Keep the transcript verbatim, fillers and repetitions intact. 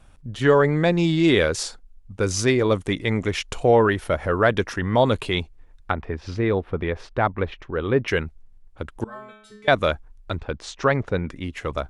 During many years, the zeal of the English Tory for hereditary monarchy and his zeal for the established religion had grown together and had strengthened each other.